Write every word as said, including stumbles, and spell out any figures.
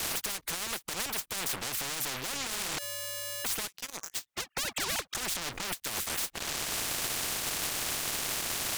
dot com has been indispensable for over one million like yours. Personal post office.